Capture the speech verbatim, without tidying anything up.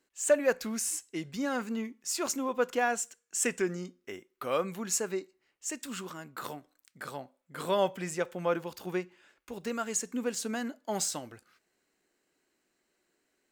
Salut à tous et bienvenue sur ce nouveau podcast, c'est Tony et comme vous le savez, c'est toujours un grand, grand, grand plaisir pour moi de vous retrouver pour démarrer cette nouvelle semaine ensemble.